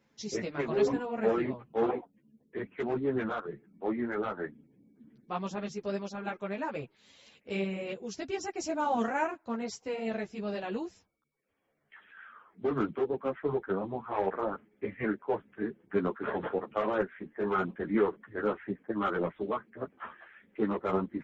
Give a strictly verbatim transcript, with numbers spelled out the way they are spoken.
sistema, es que con voy, este nuevo recibo. Voy, voy, es que voy en el AVE, voy en el AVE. Vamos a ver si podemos hablar con el AVE. Eh, ¿Usted piensa que se va a ahorrar con este recibo de la luz? Bueno, en todo caso lo que vamos a ahorrar es el coste de lo que comportaba el sistema anterior, que era el sistema de la subasta, que nos garantizaba